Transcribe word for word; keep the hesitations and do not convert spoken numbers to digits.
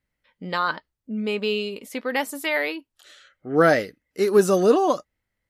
not maybe super necessary. Right. It was a little